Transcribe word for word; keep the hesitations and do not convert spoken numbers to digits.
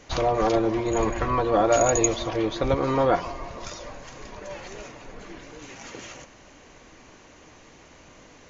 السلام على نبينا محمد وعلى آله وصحبه وسلم. أما بعد،